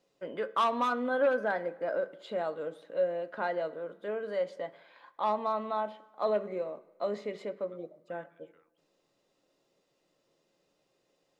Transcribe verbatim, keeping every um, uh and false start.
Almanları özellikle şey alıyoruz, e, kale alıyoruz. Diyoruz ya işte Almanlar alabiliyor, alışveriş yapabiliyor.